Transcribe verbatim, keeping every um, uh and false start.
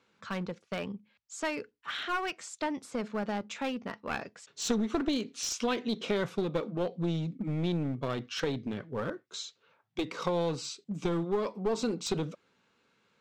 kind of thing. So how extensive were their trade networks? So we've got to be slightly careful about what we mean by trade networks, because there wasn't sort of